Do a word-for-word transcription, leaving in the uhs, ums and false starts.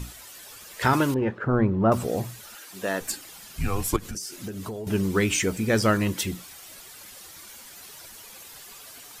commonly occurring level that, you know, it's like this, the golden ratio. If you guys aren't into